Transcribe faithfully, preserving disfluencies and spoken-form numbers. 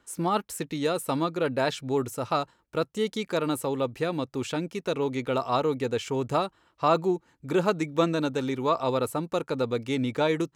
Smart ಸಿಟಿಯ ಸಮಗ್ರ dash board ಸಹ ಪ್ರತ್ಯೇಕೀಕರಣ ಸೌಲಭ್ಯ ಮತ್ತು ಶಂಕಿತ ರೋಗಿಗಳ ಆರೋಗ್ಯದ ಶೋಧ ಹಾಗೂ ಗೃಹ ದಿಗ್ಬಂಧನದಲ್ಲಿರುವ ಅವರ ಸಂಪರ್ಕದ ಬಗ್ಗೆ ನಿಗಾ ಇಡುತ್ತದೆ.